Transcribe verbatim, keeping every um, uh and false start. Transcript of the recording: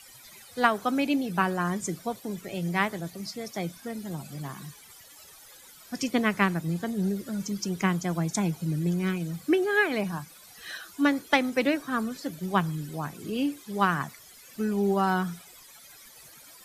เราก็ไม่ได้มีบาลานซ์หรือควบคุมตัวเองได้แต่เราต้องเชื่อใจเพื่อนตลอดเวลาพอจินตนาการแบบนี้ก็นึกเออจริงๆการจะไว้ใจคนมันไม่ง่ายนะไม่ง่ายเลยค่ะมันเต็มไปด้วยความรู้สึกหวั่นไหวหวาดกลัว